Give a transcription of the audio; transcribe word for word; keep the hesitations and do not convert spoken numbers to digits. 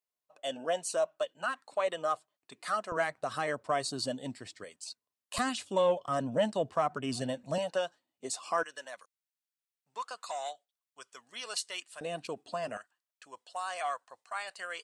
and rents up, but not quite enough to counteract the higher prices and interest rates. Cash flow on rental properties in Atlanta is harder than ever. Book a call with the Real Estate Financial Planner to apply our proprietary